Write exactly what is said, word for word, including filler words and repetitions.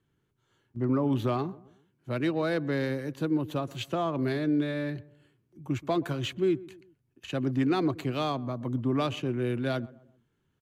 במלוא עוזה, ואני רואה בעצם הוצאת השטר מעין גושפנקה רשמית שהמדינה מכירה בגדולה של לאה.